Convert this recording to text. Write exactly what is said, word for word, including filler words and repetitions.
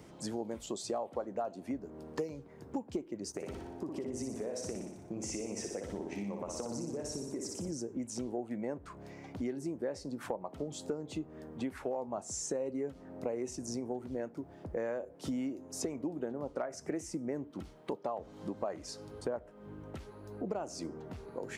desenvolvimento social, qualidade de vida? Tem. Por que que eles têm? Porque eles investem em ciência, tecnologia, inovação, eles investem em pesquisa e desenvolvimento e eles investem de forma constante, de forma séria para esse desenvolvimento é, que, sem dúvida nenhuma, traz crescimento total do país, certo? O Brasil,